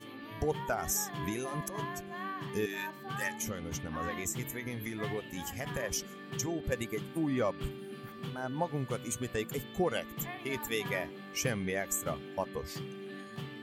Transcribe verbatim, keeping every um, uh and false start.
Bottas villantott, de sajnos nem az egész hétvégén villogott, így hetes, Joe pedig egy újabb, már magunkat ismételjük, egy korrekt hétvége, semmi extra, hatos.